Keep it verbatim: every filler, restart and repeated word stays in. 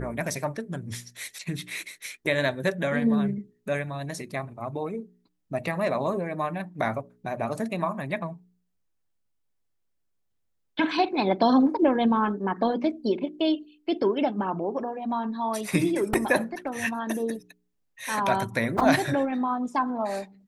rồi nó sẽ không thích mình. Cho nên là mình thích Doraemon. Ừ. Doraemon nó sẽ cho mình bảo bối. Mà trong mấy bảo bối Doraemon á, bà có bà, bà có thích cái món nào nhất không? Trước hết này là tôi không thích Doraemon, mà tôi thích chỉ thích cái cái tuổi đàn bà bổ của Doraemon thôi. Chứ ví dụ như mà ông thích Doraemon đi, Bà ờ, thực tiễn quá ông thích à. Doraemon xong rồi